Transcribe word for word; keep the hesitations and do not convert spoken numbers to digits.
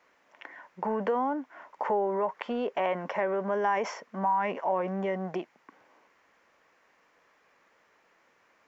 Gyudon, korokke and caramelized mild onion dip.